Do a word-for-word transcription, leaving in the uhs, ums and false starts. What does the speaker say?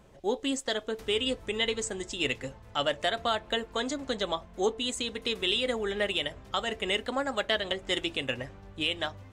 OPS தரப்பு பெரிய பின்னடைவு சந்திச்சு இருக்கு. அவர் தரப்பு ஆட்கள் கொஞ்சம் கொஞ்சமா ஓபிஎஸ்ஐ விட்டு வெளியேற உள்ளனர் என அவருக்கு நெருக்கமான வட்டாரங்கள் தெரிவிக்கின்றன. ஏன்னா